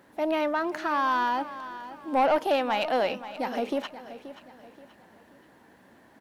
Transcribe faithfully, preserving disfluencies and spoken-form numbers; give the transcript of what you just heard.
เป็นไงบ้างคะโบ๊ทโอเคไหมเอ่ยอยากให้พี่